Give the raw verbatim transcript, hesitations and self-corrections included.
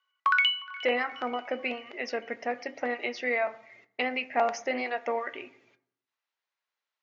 Dam HaMaccabim is a protected plant in Israel and the Palestinian Authority.